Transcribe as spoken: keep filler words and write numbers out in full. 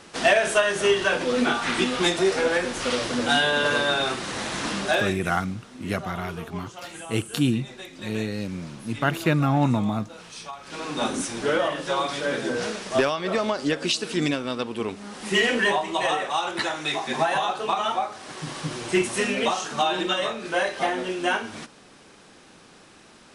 Evet sayın seyirciler, bitti mi? Bitmedi, evet. Ε, στο Ιράν, για παράδειγμα, εκεί ε, υπάρχει ένα όνομα. Devam ediyor ama yakıştı filmin adına da bu durum. Film replikleri. Harbiden bekledim. Hayatımdan bak, tiksinmiş bak, durumdayım ve kendimden